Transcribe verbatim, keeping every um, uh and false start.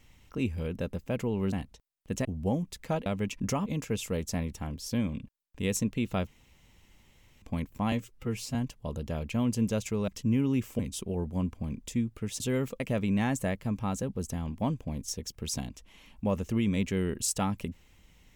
likelihood that the Federal Reserve the Fed won't cut average drop interest rates anytime soon. The S and P five point five percent, while the Dow Jones Industrial up to nearly four points or one point two percent. Reserve-heavy Nasdaq Composite was down one point six percent, while the three major stock